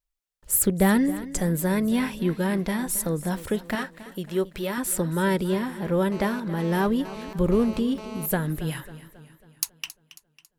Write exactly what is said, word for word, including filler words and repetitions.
Sudan, Tanzania, Uganda, South Africa, Ethiopia, Somalia, Rwanda, Malawi, Burundi, Zambia.